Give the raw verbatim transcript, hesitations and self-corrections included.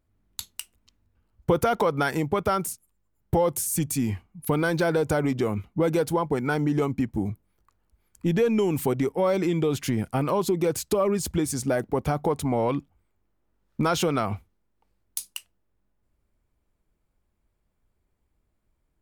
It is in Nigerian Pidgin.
Port Harcourt na important port city for Niger Delta region wey get one point nine million people. E dey known for the oil industry and also get tourist places like Port Harcourt Mall, National,